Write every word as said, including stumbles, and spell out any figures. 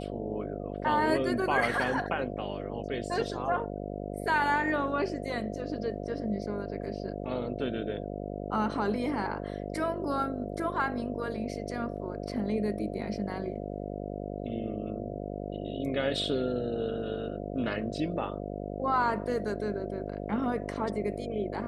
出访问巴尔干半岛，然后被刺杀了。萨拉热窝事件就是这就是你说的这个事。嗯，对对对。啊、哦，好厉害啊！中国中华民国临时政府成立的地点是哪里？嗯，应该是南京吧。哇，对的对的对的。然后考几个地理的。